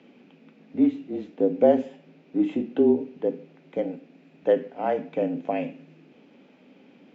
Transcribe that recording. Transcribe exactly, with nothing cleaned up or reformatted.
This is the best Risotto that can that I can find